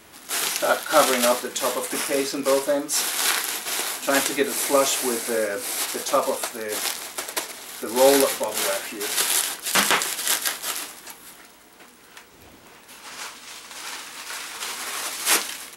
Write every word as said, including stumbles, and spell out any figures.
Start covering up the top of the case on both ends, trying to get it flush with uh, the top of the, the roll of bubble wrap here.